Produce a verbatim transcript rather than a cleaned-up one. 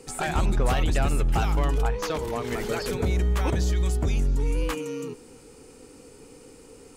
Alright, I'm gliding down to the platform. I still have a long way to go.